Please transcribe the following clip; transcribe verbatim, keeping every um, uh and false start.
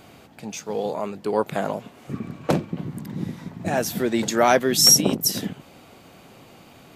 control on the door panel. As for the driver's seat,